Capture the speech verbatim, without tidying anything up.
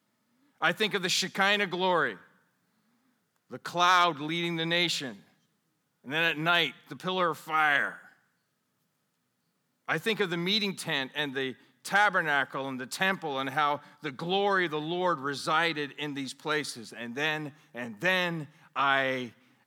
I think of the Shekinah glory, the cloud leading the nation, and then at night, the pillar of fire. I think of the meeting tent and the tabernacle and the temple and how the glory of the Lord resided in these places. And then, and then I